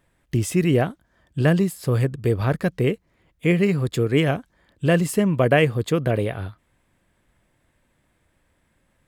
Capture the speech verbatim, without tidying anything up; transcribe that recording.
ᱴᱤᱹᱥᱤ ᱨᱮᱭᱟᱜ ᱞᱟᱹᱞᱤᱥ ᱥᱚᱦᱮᱫ ᱵᱮᱵᱷᱟᱨ ᱠᱟᱛᱮ ᱮᱲᱮ ᱦᱚᱪᱚ ᱨᱮᱭᱟᱜ ᱞᱟᱹᱞᱤᱥᱮᱢ ᱵᱟᱰᱟᱭ ᱦᱚᱪᱚ ᱫᱟᱲᱮᱭᱟᱜᱼᱟ ᱾